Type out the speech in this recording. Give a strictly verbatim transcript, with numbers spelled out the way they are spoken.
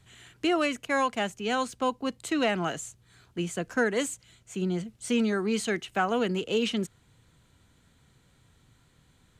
B O A's Carol Castiel spoke with two analysts. Lisa Curtis, senior, senior research fellow in the Asian